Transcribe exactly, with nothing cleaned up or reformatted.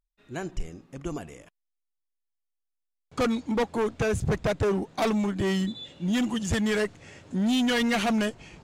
L'antenne hebdomadaire. kon mbokk téléspectateur Al Mouridiyyine ni ngeen ko gisee nii rek ñii ñooy nga xam ne